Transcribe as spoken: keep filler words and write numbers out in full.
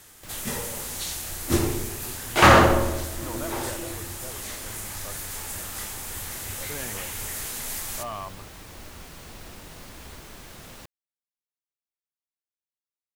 No, that was, yeah, that was, that was, that was but anyway, um,